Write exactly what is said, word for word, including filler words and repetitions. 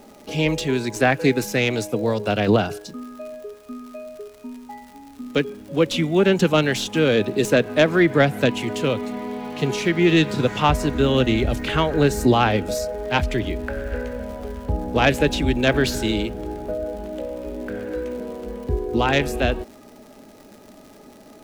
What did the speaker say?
came to is exactly the same as the world that I left. But what you wouldn't have understood is that every breath that you took contributed to the possibility of countless lives after you. Lives that you would never see. Lives that